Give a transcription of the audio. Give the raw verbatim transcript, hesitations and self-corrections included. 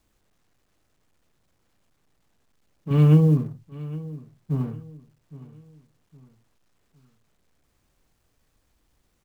음, 음, 음, 음, 음.